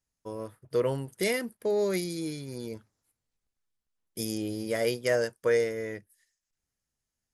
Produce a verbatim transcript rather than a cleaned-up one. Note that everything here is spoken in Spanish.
duró un tiempo y, y ahí ya después